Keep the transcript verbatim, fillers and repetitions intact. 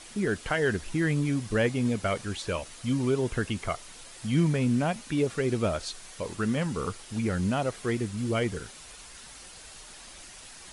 We are tired of hearing you bragging about yourself, you little turkey cock. You may not be afraid of us, but remember, we are not afraid of you either.